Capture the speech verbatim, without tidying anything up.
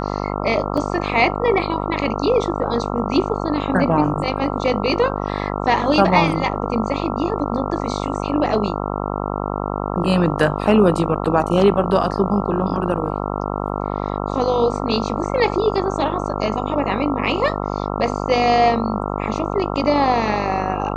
آآ قصة حياتنا إن إحنا وإحنا خارجين نشوف أنا مش بنضيف أصل إحنا بنلبس طبعًا. دايمًا كوتشيات بيضا، فهي بقى طبعًا. لأ بتمسحي بيها بتنضف الshoes حلو أوي. جامد ده، حلوة دي برضه، ابعتيها لي برضه أطلبهم كلّهم order واحد. خلاص ماشي، بُصّي أنا في كذا صراحة ص صفحة باتعامل معاها، بس آمم هاشوف لِك كده